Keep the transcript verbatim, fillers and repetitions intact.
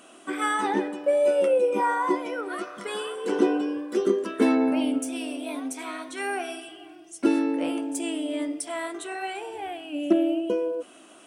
happy I would be. Green tea and tangerines, green tea and tangerines.